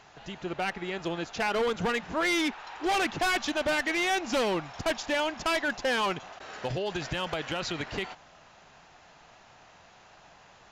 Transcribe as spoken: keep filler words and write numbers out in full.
Deep to the back of the end zone is Chad Owens running free. What a catch in the back of the end zone. Touchdown, Tiger Town. The hold is down by Dresser. The kick